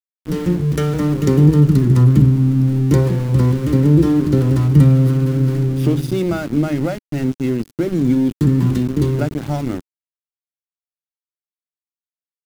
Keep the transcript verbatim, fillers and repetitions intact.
So see, my, my right hand here is really used like a hammer.